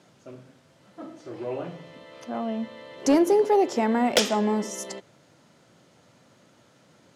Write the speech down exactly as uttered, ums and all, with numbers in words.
So, so rolling? Rolling. Dancing for the camera is almost